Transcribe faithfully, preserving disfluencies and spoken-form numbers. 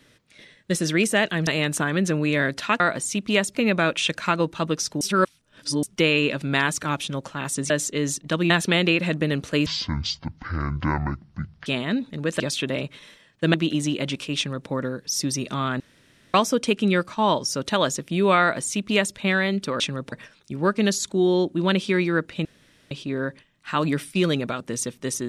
This is Reset. I'm Ann Simons, and we are talking a C P S talking about Chicago Public Schools day of mask optional classes. This is W mask mandate had been in place since the pandemic began, and with yesterday, the Be Easy education reporter Susie An. We're also taking your calls, so tell us if you are a C P S parent or you work in a school. We want to hear your opinion, hear how you're feeling about this. If this is